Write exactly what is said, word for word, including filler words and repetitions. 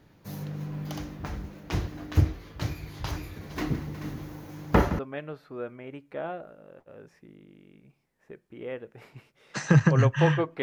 Lo menos Sudamérica uh, sí se pierde. O lo poco que